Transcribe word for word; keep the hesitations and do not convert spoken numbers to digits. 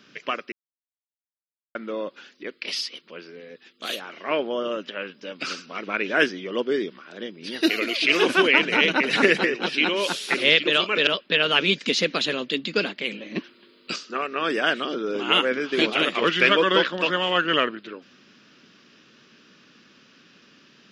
partido. Cuando, yo qué sé, pues eh, vaya robo, barbaridades, y yo lo veo y digo, madre mía, pero el Shiro no fue él, ¿eh? El Shiro, el eh pero, pero, pero David, que sepas, el auténtico era aquel, ¿eh? No, no, ya, ¿no? Ah, yo a veces digo, vale, a ver si os acordáis cómo se llamaba aquel árbitro.